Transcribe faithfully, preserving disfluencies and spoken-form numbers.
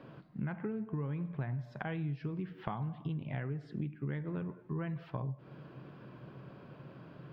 Naturally growing plants are usually found in areas with regular rainfall.